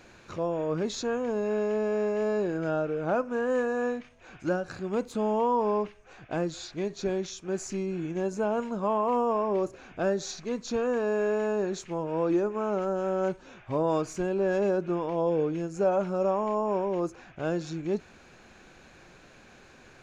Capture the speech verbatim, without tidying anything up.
خواهش مرهم زخم تو اشک چشم سینه زن هاست، اشک چشمای من حاصل دعای زهراست، اشک